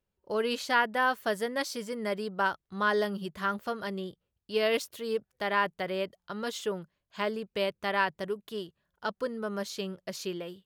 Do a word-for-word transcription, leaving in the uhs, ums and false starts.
ꯑꯣꯔꯤꯁꯥꯗ ꯐꯖꯅ ꯁꯤꯖꯤꯟꯅꯔꯤꯕ ꯃꯥꯂꯪ ꯍꯤꯊꯥꯡꯐꯝ ꯑꯅꯤ, ꯑꯦꯔꯁꯇ꯭ꯔꯤꯞ ꯇꯔꯥꯇꯔꯦꯠ ꯑꯃꯁꯨꯡ ꯍꯦꯂꯤꯄꯦꯠ ꯇꯔꯥꯇꯔꯨꯛꯀꯤ ꯑꯄꯨꯟꯕ ꯃꯁꯤꯡ ꯑꯁꯤ ꯂꯩ꯫